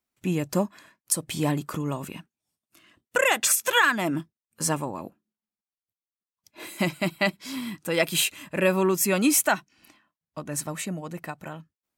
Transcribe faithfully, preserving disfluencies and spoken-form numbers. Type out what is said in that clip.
Pije to, co pijali królowie. Precz z tranem! Zawołał. To jakiś rewolucjonista, odezwał się młody kapral.